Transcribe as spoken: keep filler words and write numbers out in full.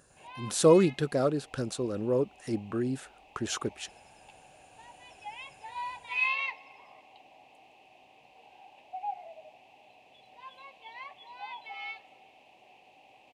And so he took out his pencil and wrote a brief prescription.